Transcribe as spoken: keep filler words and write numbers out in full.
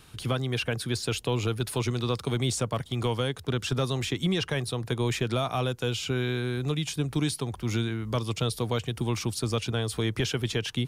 Oczekiwaniem mieszkańców jest też to, że wytworzymy dodatkowe miejsca parkingowe, które przydadzą się i mieszkańcom tego osiedla, ale też no, licznym turystom, którzy bardzo często właśnie tu w Olszówce zaczynają swoje piesze wycieczki.